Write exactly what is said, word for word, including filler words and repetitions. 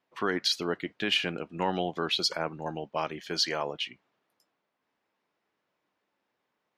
Incorporates the recognition of normal versus abnormal body physiology.